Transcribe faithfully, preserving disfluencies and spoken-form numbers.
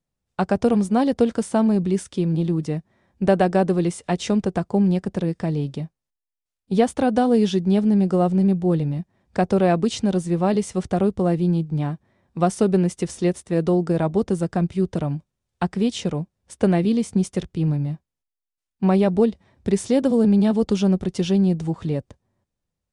о котором знали только самые близкие мне люди, да догадывались о чем-то таком некоторые коллеги. Я страдала ежедневными головными болями, которые обычно развивались во второй половине дня, в особенности вследствие долгой работы за компьютером, а к вечеру становились нестерпимыми. Моя боль преследовала меня вот уже на протяжении двух лет.